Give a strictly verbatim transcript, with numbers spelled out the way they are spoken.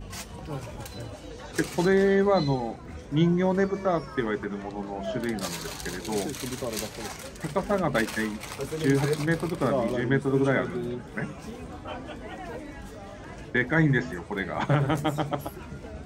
でこれはあの人形ねぶたって言われているものの種類なんですけれど、高さがだいたいじゅうはちメートルからにじゅうメートルぐらいあるんですね。でかいんですよ、これが。